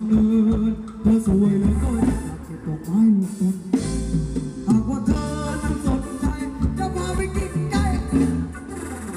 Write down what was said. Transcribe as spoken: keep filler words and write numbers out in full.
เออเธอสวยเหลือเกินอยากจะตกไม้ลงต้นหากว่าเธอนั้นสนใจจะพาไปกินไก่